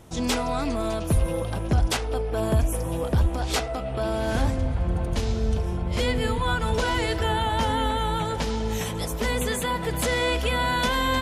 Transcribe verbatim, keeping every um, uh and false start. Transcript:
You know I'm up for up, up, up, up, for up, up, up, up. If you wanna wake up, there's places I could take you.